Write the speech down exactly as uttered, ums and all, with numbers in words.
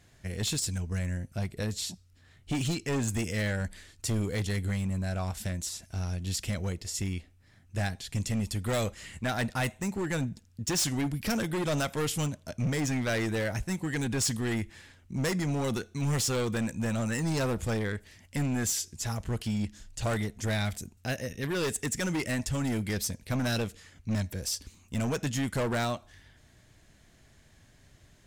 it's just a no-brainer. Like, it's he he is the heir to A J Green in that offense. Uh, just can't wait to see that continue to grow. Now, I, I think we're going to disagree. We kind of agreed on that first one. Amazing value there. I think we're going to disagree maybe more the, more so than, than on any other player in this top rookie target draft. I, it really, it's, it's going to be Antonio Gibson coming out of Memphis. You know, with the JUCO route,